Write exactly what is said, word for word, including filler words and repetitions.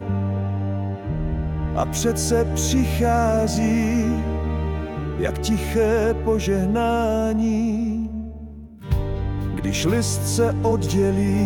A přece přichází jak tiché požehnání, když list se oddělí